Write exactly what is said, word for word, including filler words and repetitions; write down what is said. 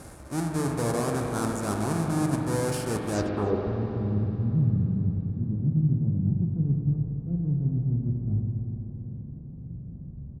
این بمباران همزمان بود با شدت بود.